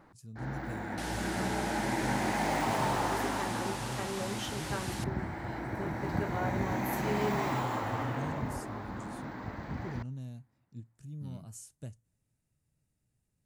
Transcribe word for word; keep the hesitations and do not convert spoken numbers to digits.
Kein Menschentanken, per gerade mal zehn. Oppure non è il primo mm. aspetto